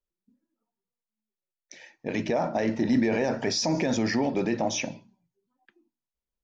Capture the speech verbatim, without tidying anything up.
Rika a été libéré après cent quinze jours de détention.